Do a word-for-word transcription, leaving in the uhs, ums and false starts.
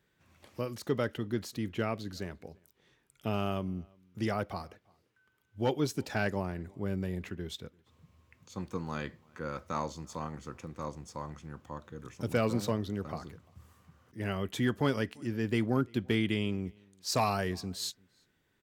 Let's go back to a good Steve Jobs example. Um, the iPod. What was the tagline when they introduced it? Something like a thousand songs or ten thousand songs in your pocket or something. A thousand like songs in your thousand. pocket. You know, to your point, like they weren't debating size and